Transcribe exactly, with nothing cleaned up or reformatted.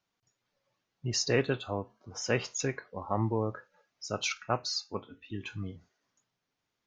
He stated how the Sechzig or Hamburg, such clubs would appeal to me.